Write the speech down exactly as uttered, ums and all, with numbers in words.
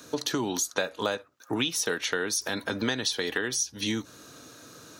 tools that let researchers and administrators view